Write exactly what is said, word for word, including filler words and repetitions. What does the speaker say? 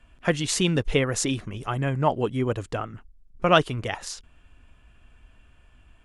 Had you seen the peer receive me, I know not what you would have done, but I can guess.